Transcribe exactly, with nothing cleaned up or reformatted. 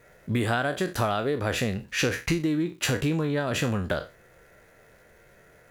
बिहाराचे थळावे भाशेन षष्ठी देवीक छठी मैया अशें म्हणटात.